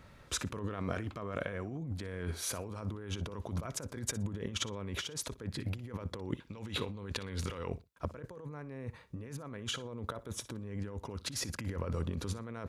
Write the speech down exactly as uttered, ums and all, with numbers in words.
program Repower é ú, kde sa odhaduje, že do roku dvadsať tridsať bude inštalovaných šesťstopäť gigawattov nových obnoviteľných zdrojov. A pre porovnanie dnes máme inštalovanú kapacitu niekde okolo tisíc gigawatt hodín. To znamená,